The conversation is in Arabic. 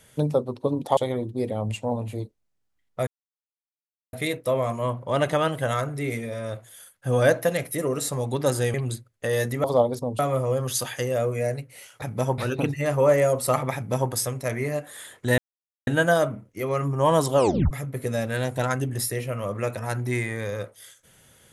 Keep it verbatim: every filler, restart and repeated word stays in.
انت بتكون بتحاول بشكل كبير يعني مش مؤمن فيه. اكيد طبعا. اه وانا كمان كان عندي آه، هوايات تانية كتير ولسه موجودة زي ميمز. هي دي بقى حافظ على جسمك مش. هواية مش صحية أوي يعني، بحبها ولكن هي هواية وبصراحة بحبها وبستمتع بيها. لأن أنا من وأنا صغير بحب كده يعني. أنا كان عندي بلاي ستيشن وقبلها كان عندي